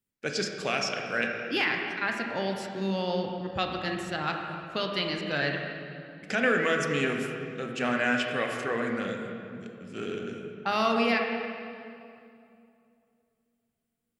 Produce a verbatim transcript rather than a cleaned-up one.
That's just classic, right? Yeah, classic old school, Republicans suck, quilting is good. It kinda reminds me of of John Ashcroft throwing the the the Oh, yeah.